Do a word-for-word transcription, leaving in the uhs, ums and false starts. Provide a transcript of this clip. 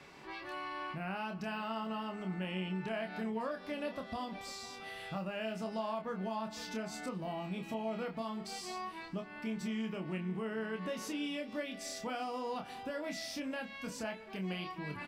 Now down on the main deck and working at the pumps, there's a larboard watch just a longing for their bunks. Looking to the windward, they see a great swell. They're wishing that the second mate would